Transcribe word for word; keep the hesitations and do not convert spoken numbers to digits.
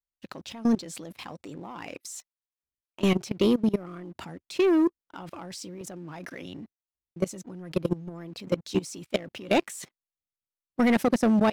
challenges live healthy lives. And today we are on part two of our series on migraine. This is when we're getting more into the juicy therapeutics. We're going to focus on what